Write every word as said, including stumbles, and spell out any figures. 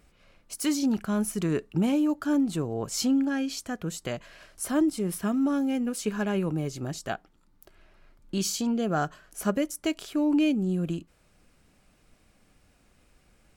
出自に関する名誉感情を侵害したとしてさんじゅうさんまんえんの支払いを命じました。一審では差別的表現により